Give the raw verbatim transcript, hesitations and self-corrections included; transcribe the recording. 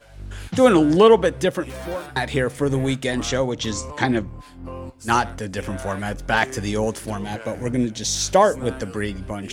Doing a little bit different format here for the weekend show, which is kind of not the different format. It's back to the old format, but we're going to just start with the Brady Bunch